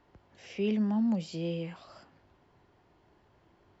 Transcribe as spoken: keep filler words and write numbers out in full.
фильм о музеях